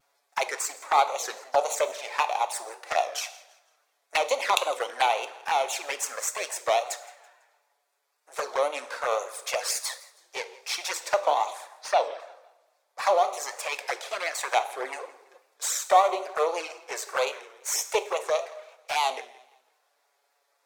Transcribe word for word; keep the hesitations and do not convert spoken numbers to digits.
I could see progress, and all of a sudden she had absolute edge. Now, it didn't happen overnight. Uh, she made some mistakes, but the learning curve just, it, she just took off. So, how long does it take? I can't answer that for you. Starting early is great. Stick with it, and